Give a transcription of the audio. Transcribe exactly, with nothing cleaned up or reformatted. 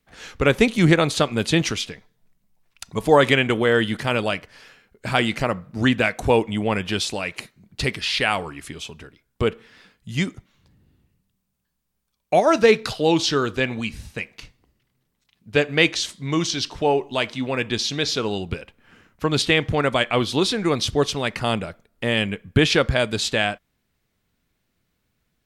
But I think you hit on something that's interesting. Before I get into where you kind of like, how you kind of read that quote and you want to just like take a shower, you feel so dirty. But you, are they closer than we think? That makes Moose's quote like you want to dismiss it a little bit. From the standpoint of, I, I was listening to Unsportsmanlike Conduct, and Bishop had the stat,